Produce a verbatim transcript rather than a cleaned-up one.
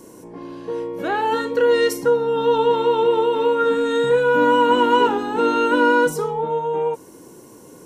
Ventris tu